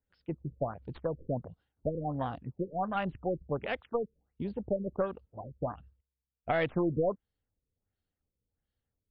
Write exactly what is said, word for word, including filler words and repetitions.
gets you five. It's real simple. Bet online. If you're online sportsbook expert, use the promo code LOCKEDON. All right, so we built